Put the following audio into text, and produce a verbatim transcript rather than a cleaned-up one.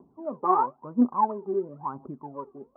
Being a boss doesn't always mean hard people work with